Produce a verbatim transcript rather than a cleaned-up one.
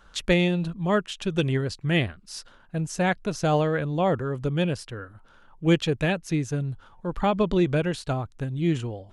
Chband marched to the nearest manse and sacked the cellar and larder of the minister, which at that season were probably better stocked than usual.